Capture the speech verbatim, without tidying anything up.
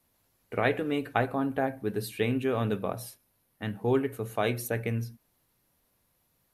Try to make eye contact with the stranger on the bus, and hold it for five seconds.